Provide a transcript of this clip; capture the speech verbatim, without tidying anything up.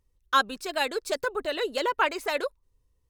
ఆ బిచ్చగాడు చెత్తబుట్టలో ఎలా పడేశాడు?